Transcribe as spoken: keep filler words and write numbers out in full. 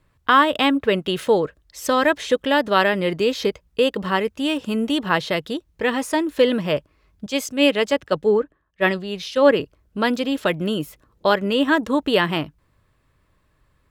I am twenty four Saurabh Shukla द्वारा निर्देशित एक भारतीय हिंदी भाषा की प्रहसन फ़िल्म है जिसमें रजत कपूर, रणवीर शोरे, मंजरी फडनीस और नेहा धूपिया हैं।